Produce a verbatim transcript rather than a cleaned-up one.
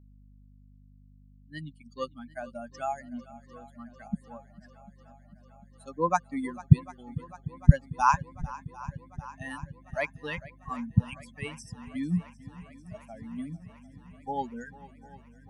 And then you can close Minecraft dot jar and you can close Minecraft four. So go back to your bin folder, press back, and right click on blank space, new, sorry, new folder,